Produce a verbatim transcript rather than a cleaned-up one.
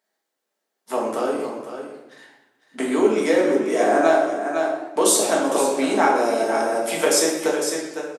فان دايك بيقول جامد يعني. انا انا بص احنا متربيين على على فيفا ستة.